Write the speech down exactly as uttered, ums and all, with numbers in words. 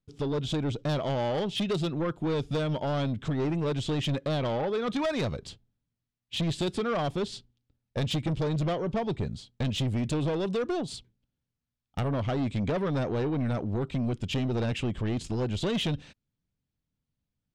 the legislators at all. She doesn't work with them on creating legislation at all. They don't do any of it. She sits in her office and she complains about Republicans and she vetoes all of their bills. I don't know how you can govern that way when you're not working with the chamber that actually creates the legislation.